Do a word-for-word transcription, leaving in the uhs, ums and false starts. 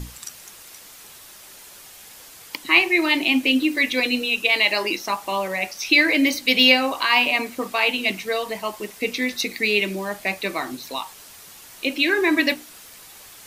Hi everyone, and thank you for joining me again at Elite Softball R X. Here in this video, I am providing a drill to help with pitchers to create a more effective arm slot. If you remember the